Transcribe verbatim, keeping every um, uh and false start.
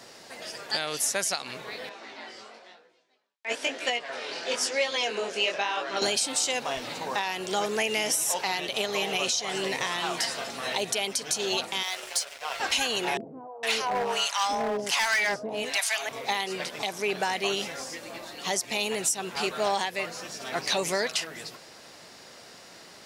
Oh, it says something. I think that it's really a movie about relationship and loneliness and alienation and identity and pain, and how we all carry our pain differently, and everybody has pain, and some people have it are covert.